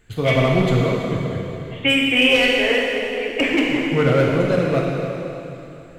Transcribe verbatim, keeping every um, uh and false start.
Esto da para mucho, ¿no? Sí, sí, eso es. Bueno, a ver, cuéntanos más.